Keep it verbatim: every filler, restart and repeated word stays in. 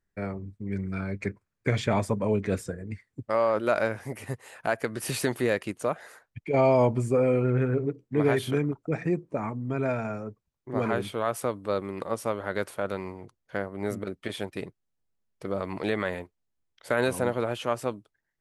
آه، من آه، كانت بتعشى أعصاب أول جلسة يعني. اه لا كانت بتشتم فيها اكيد صح. اه بالظبط. رجعت محاش نامت صحيت عمالة تولول. محاش العصب من اصعب الحاجات فعلا بالنسبه للبيشنتين، تبقى مؤلمه يعني. بس احنا لسه اه هناخد حشو عصب